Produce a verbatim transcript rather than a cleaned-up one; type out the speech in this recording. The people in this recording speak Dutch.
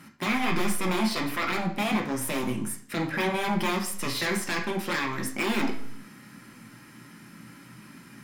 Add a destination for unbeatable savings, from premium gifts to show-stopping flowers, and